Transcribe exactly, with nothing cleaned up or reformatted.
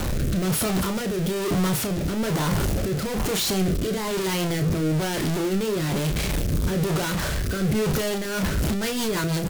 ꯃꯐꯝ ꯑꯃꯗꯒꯤ ꯃꯐꯝ ꯑꯃꯗ ꯄꯨꯊꯣꯛ ꯄꯨꯁꯤꯟ ꯏꯔꯥꯏ ꯂꯥꯏꯅ ꯇꯧꯕ ꯂꯣꯏꯅ ꯌꯥꯔꯦ꯫ ꯑꯗꯨꯒ ꯀꯝꯄ꯭ꯌꯨꯇꯔꯅ ꯃꯩ ꯌꯥꯝꯅ